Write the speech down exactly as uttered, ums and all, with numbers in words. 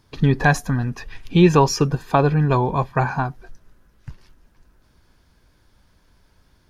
New Testament, he is also the father-in-law of Rahab.